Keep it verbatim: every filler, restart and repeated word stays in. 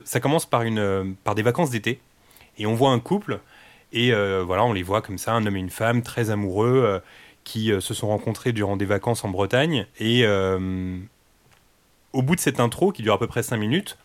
Ça commence par, une, par des vacances d'été, et on voit un couple, et euh, voilà, on les voit comme ça, un homme et une femme, très amoureux, euh, qui euh, se sont rencontrés durant des vacances en Bretagne, et euh, au bout de cette intro, qui dure à peu près cinq minutes,